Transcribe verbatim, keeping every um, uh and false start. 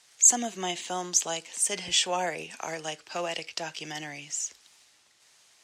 Some of my films like Sid Hishwari are like poetic documentaries.